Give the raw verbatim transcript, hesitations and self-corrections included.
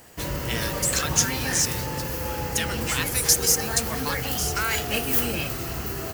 and countries and demographics listening to our podcast.